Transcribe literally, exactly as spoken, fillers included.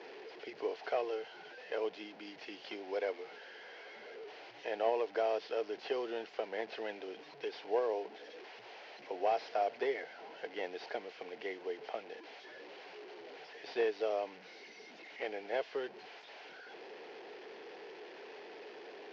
people of color, L G B T Q, whatever, and all of God's other children from entering the, this world. But why stop there? Again, this coming from the Gateway Pundit. It says, um, in an effort